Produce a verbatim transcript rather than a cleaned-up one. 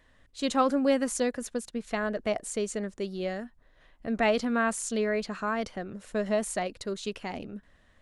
She told him where the circus was to be found at that season of the year, and bade him ask Sleary to hide him, for her sake, till she came.